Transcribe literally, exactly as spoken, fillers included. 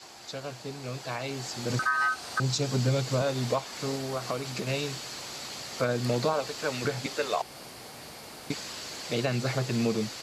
تشغل فيلم لو انت عايز، انت شايف قدامك بقى البحر وحواليك جناين. فالموضوع على فكرة مريح جدا للعقل بعيد عن زحمة المدن.